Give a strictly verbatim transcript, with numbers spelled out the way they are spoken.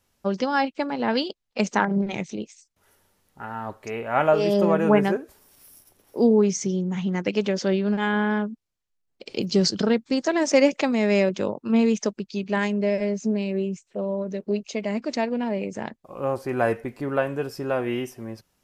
La última vez que me la vi estaba en Netflix. Ah, ok. Ah, ¿la has visto Eh, varias bueno, veces? uy, sí, imagínate que yo soy una, eh, yo s- repito las series que me veo. Yo me he visto Peaky Blinders, me he visto The Witcher. ¿Has escuchado alguna de esas? Oh, sí, la de Peaky Blinders sí la vi, se me hizo.